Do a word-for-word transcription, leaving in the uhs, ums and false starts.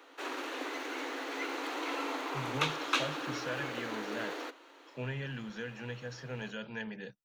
گفت خاک تو سر بیوزلت، خونه یه لوزر جون کسی رو نجات نمیده.